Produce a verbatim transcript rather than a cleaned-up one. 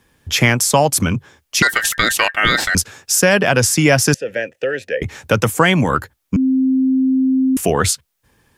Chance Saltzman, chief of space operations, said at a C S I S event Thursday that the framework force